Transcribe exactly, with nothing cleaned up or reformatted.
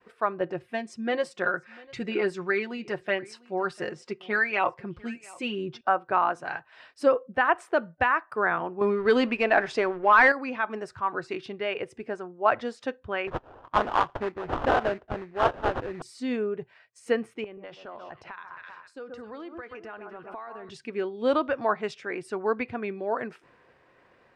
from the defense minister to the Israeli defense forces to carry out complete siege of Gaza. So that's the background when we really begin to understand why are we having this conversation today. It's because of what just took place on October seventh and what has ensued since the initial attack. So to really break it down even farther and just give you a little bit more history, so we're becoming more informed